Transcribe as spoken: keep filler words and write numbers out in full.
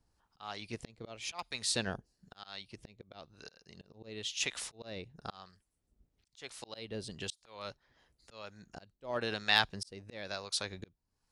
Uh, you could think about a shopping center. Uh, you could think about the you know the latest Chick-fil-A. Um, Chick-fil-A doesn't just throw a throw a, a dart at a map and say, "There, that looks like a good